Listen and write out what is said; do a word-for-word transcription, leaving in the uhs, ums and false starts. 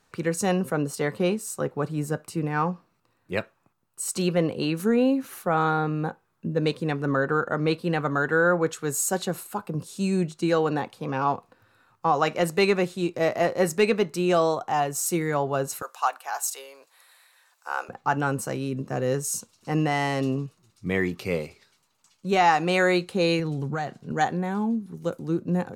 Peterson from The Staircase, like what he's up to now. Yep. Stephen Avery from The Making of the Murderer, or Making of a Murderer, which was such a fucking huge deal when that came out. Uh, like as big of a hu- as big of a deal as Serial was for podcasting. Um, Adnan Syed, that is, and then Mary Kay. Yeah, Mary Kay Ret- Ratenow, Lutenow.